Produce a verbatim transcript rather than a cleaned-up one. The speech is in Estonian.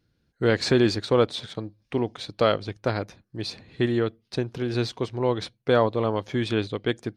Üheks selliseks oletuseks on tulukesed taevas ehk tähed, mis heliotsentrilises kosmoloogias peavad olema füüsilised objektid,